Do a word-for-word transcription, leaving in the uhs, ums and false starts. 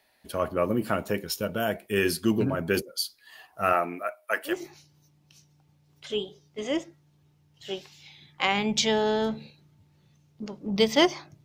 talked about, let me kind of take a step back, is Google mm-hmm. My Business. Um, I, I can't. Three. This is three. And uh, this is